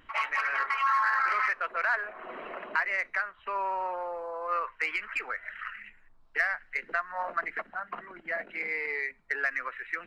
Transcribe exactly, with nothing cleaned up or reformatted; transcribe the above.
en el cruce Totoral, área de descanso de Yanquihue. Ya estamos manifestando ya que en la negociación